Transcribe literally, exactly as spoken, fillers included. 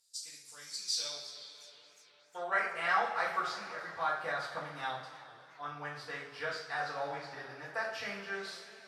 It's getting crazy. So for right now, I foresee every podcast coming out on Wednesday just as it always did. And if that changes,